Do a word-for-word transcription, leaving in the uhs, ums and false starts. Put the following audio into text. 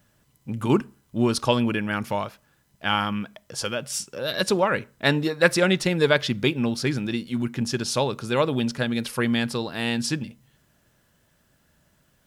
good was Collingwood in round five. Um, so that's that's a worry. And that's the only team they've actually beaten all season that you would consider solid, because their other wins came against Fremantle and Sydney.